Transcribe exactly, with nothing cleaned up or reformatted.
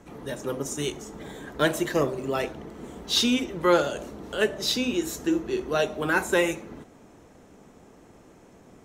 That's number six. Auntie Comedy. Like, she, bruh, uh, she is stupid. Like, when I say